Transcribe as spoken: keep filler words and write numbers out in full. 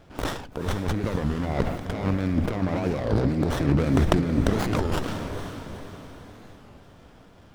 Pero eso no significa también a Carmen Camaraya o Domingo Silvén, tienen tres hijos.